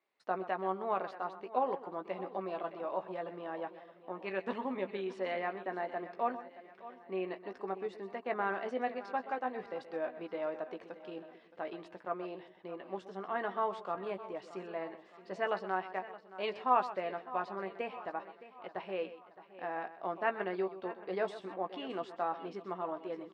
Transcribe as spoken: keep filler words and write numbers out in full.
sitä, mitä mulla on nuoresta asti ollut, kun mä oon tehnyt omia radio-ohjelmia ja oon kirjoittanut omia biisejä ja mitä näitä nyt on, niin nyt kun mä pystyn tekemään esimerkiksi vaikka jotain yhteistyövideoita TikTokiin tai Instagramiin, niin musta se on aina hauskaa miettiä silleen, se sellaisena ehkä, ei nyt haasteena, vaan semmoinen tehtävä, että hei, äh, on tämmönen juttu, ja jos mua kiinnostaa, niin sit mä haluan